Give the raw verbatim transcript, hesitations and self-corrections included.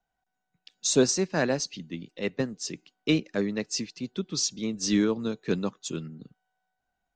Ce céphalaspidé est benthique et a une activité tout aussi bien diurne que nocturne.